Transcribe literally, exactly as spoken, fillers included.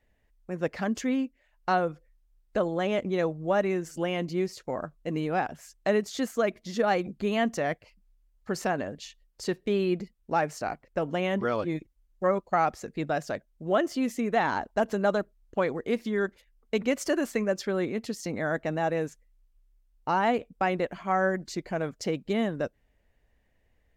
with a country of the land, you know, what is land used for in the U S? And it's just like gigantic percentage to feed livestock. The land really? you grow crops that feed livestock. Once you see that, that's another point where if you're, it gets to this thing that's really interesting, Eric, and that is, I find it hard to kind of take in that